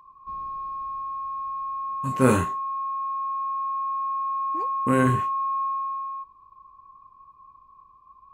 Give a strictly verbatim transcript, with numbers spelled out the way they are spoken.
What the? Where?